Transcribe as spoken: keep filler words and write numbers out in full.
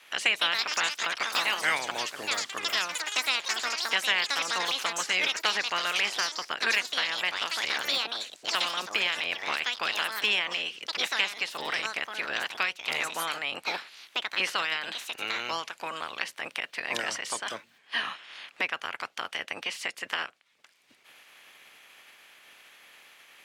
Siitä on ehkä päästä aika kauan. Joo, mä uskon kanssa kyllä. Ja se, että on tullut tommosia tosi paljon lisää tota yrittäjävetosia, niin tavallaan pieniä paikkoja tai pieniä ja keskisuuria ketjuja, että kaikki ei ole vaan niin kuin isojen mm. valtakunnallisten ketjujen no, käsissä. Totta. Mikä tarkoittaa tietenkin sit sitä